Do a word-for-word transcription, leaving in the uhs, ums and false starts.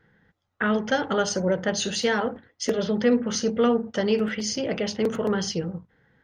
Alta a la Seguretat Social si resulta impossible obtenir d'ofici aquesta informació.